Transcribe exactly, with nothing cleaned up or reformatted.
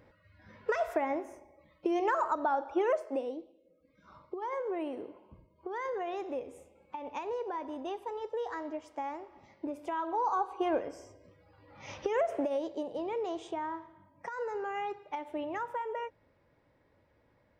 My friends, do you know about Heroes Day? Wherever you, whoever it is, and anybody definitely understand the struggle of heroes. Heroes Day in Indonesia commemorates every November